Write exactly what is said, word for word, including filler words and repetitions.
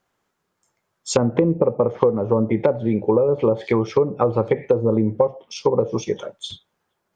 S'entén per persones o entitats vinculades les que ho són als efectes de l'impost sobre societats.